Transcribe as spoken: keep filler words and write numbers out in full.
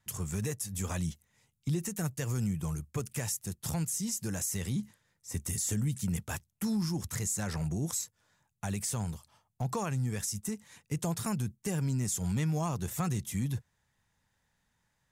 Autre vedette du rallye. Il était intervenu dans le podcast trente-six de la série. C'était celui qui n'est pas toujours très sage en bourse. Alexandre, encore à l'université, est en train de terminer son mémoire de fin d'études.